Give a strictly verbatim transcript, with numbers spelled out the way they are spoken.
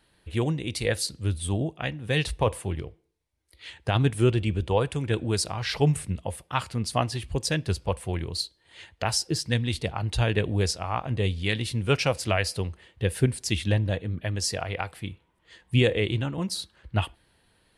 Regionen-E T Fs wird so ein Weltportfolio. Damit würde die Bedeutung der U S A schrumpfen auf achtundzwanzig Prozent des Portfolios. Das ist nämlich der Anteil der U S A an der jährlichen Wirtschaftsleistung der fünfzig Länder im M S C I Acqui. Wir erinnern uns, nach